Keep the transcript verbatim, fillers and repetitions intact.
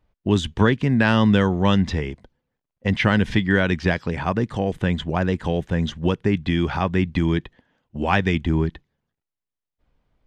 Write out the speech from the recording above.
was breaking down their run tape and trying to figure out exactly how they call things, why they call things, what they do, how they do it, why they do it.